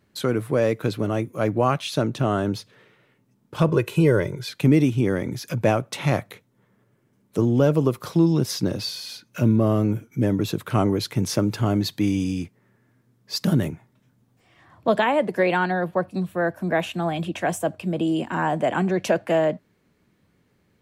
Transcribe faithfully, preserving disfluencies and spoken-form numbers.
sort of way, because when I, I watch sometimes public hearings, committee hearings about tech, the level of cluelessness among members of Congress can sometimes be stunning. Look, I had the great honor of working for a congressional antitrust subcommittee uh, that undertook a